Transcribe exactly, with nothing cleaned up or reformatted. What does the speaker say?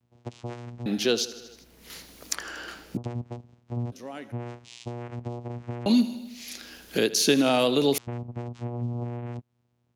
And just dry. It's in our little